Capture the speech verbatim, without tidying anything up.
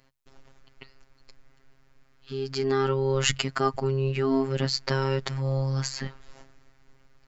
единорожки как у нее вырастают волосы